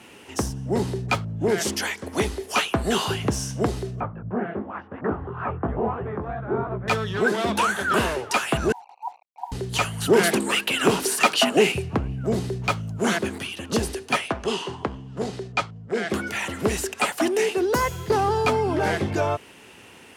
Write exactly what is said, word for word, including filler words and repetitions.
Woo, whoosh track with white noise. Up the bridge, watch me come hype. You want to be let out of here? You're welcome to go. You're supposed to make it off Section eight. Rapping Peter just to pay ball. Prepare to risk everything. Let go, let go.